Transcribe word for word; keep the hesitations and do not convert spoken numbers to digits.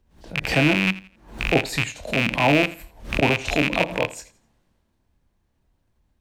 erkennen, ob sie stromauf- oder stromabwärts